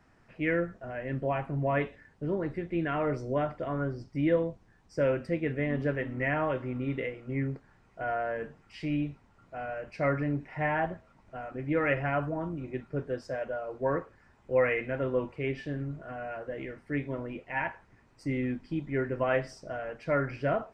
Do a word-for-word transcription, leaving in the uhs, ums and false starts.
here uh, in black and white. There's only fifteen hours left on this deal, so take advantage of it now if you need a new uh, Qi uh, charging pad. Um, if you already have one, you could put this at uh, work or another location uh, that you're frequently at to keep your device uh, charged up.